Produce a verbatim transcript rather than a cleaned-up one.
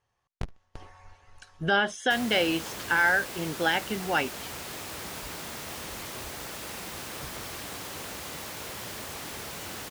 The Sundays are in black and white.